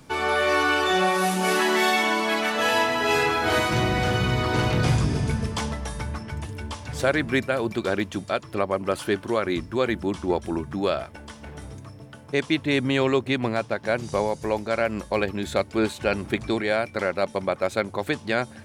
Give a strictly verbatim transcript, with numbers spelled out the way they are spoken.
Sari berita untuk hari Jumat delapan belas Februari dua ribu dua puluh dua. Epidemiologi mengatakan bahwa pelonggaran oleh New South Wales dan Victoria terhadap pembatasan COVID-nya